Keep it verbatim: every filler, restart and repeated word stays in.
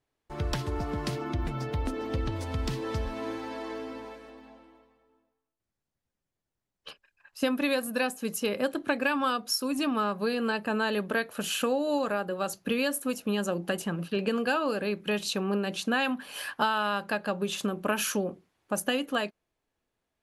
Всем привет, здравствуйте. Это программа «Обсудим», а вы на канале Breakfast Show. Рада вас приветствовать. Меня зовут Татьяна Фельгенгауэр. И прежде чем мы начинаем, как обычно, прошу поставить лайк